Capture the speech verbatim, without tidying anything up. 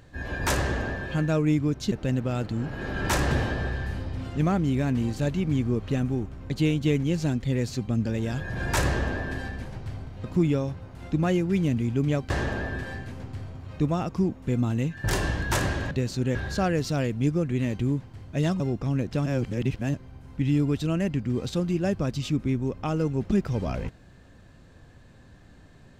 ဟန်တာရီကိုချစ်တဲ့နဘာသူမြမမီကနေဇာတိမီကိုပြန်ဖို့အကျဉ်းကျဉ်းညှဉ်းဆန်ခဲ့တဲ့စူပန်ကလေးယာအခုရောသူမရဲ့ဝိညာဉ်တွေလွမြောက်သူမအခုဘယ်မှာလဲတဲ့ဆိုတဲ့စရဲစရဲမိကွန်းတွေနဲ့အတူအယောင်ကဖို့ကောင်းတဲ့အကြောင်းအရာတွေဒီဗီဒီယိုကိုကျွန်တော်နဲ့အတူတူအဆုံးထိလိုက်ပါကြည့်ရှုပေးဖို့အားလုံးကိုဖိတ်ခေါ်ပါရစေ